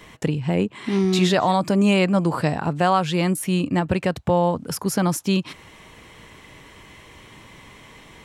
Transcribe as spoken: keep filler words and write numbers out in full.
tri, hej. Mm. Čiže ono to nie je jednoduché a veľa žien si napríklad po skúsenosti